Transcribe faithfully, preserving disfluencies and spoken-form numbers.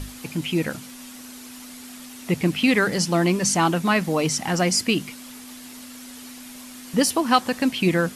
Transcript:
The computer. The computer is learning the sound of my voice as I speak. This will help the computer